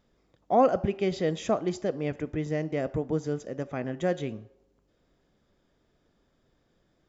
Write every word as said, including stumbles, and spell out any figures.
All applications shortlisted may have to present their proposals at the final judging.